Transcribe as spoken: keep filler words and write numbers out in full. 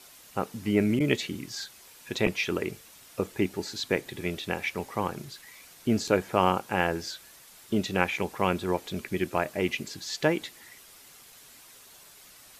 uh, the immunities, potentially, of people suspected of international crimes, insofar as international crimes are often committed by agents of state,